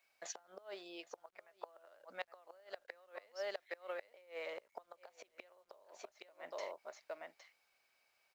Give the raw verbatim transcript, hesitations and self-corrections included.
pensando y como que me, me acordé de la peor vez, de la peor vez eh, cuando casi pierdo todo, casi pierdo todo, básicamente.